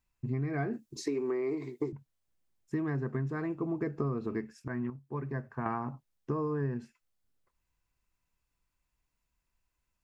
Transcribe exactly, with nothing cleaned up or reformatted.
En general, sí me, sí me hace pensar en como que todo eso que extraño, porque acá todo es